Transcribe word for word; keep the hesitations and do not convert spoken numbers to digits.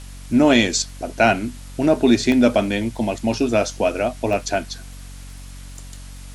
No és, per tant, una policia independent com els Mossos d'Esquadra o l'Ertzaintza.